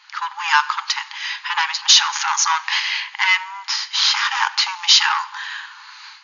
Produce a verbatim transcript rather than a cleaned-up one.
called We Are Content. Her name is Michelle Falzon, and shout out to Michelle.